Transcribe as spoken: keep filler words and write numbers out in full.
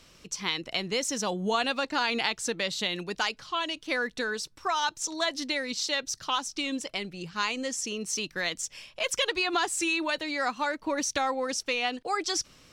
tenth, and this is a one-of-a-kind exhibition with iconic characters, props, legendary ships, costumes, and behind-the-scenes secrets. It's going to be a must-see whether you're a hardcore Star Wars fan or just